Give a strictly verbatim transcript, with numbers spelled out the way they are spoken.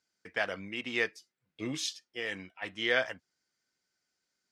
like that immediate boost in idea and